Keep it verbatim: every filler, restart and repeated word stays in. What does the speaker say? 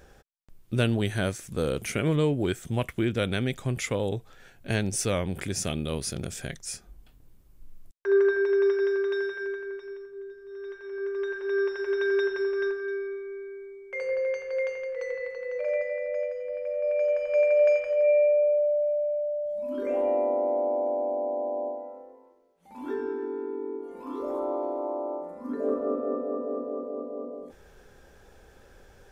Then we have the tremolo with mod wheel dynamic control and some glissandos and effects.